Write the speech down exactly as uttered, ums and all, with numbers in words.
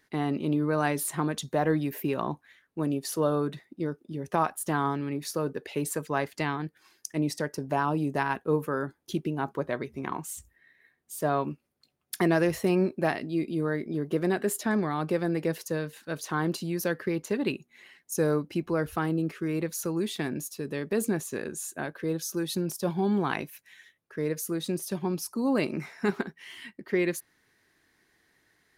and, and you realize how much better you feel when you've slowed your, your thoughts down, when you've slowed the pace of life down, and you start to value that over keeping up with everything else. So another thing that you, you are, you're given at this time, we're all given the gift of, of time to use our creativity. So people are finding creative solutions to their businesses, uh, creative solutions to home life, creative solutions to homeschooling, creative